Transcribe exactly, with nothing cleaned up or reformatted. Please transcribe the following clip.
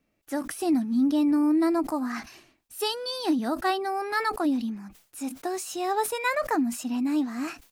属性の人間の女の子は仙人や妖怪の女の子よりもずっと幸せなのかもしれないわ。